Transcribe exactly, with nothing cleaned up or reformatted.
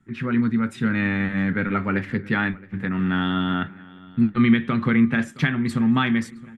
principale motivazione per la quale effettivamente non, non mi metto ancora in testa, cioè non mi sono mai messo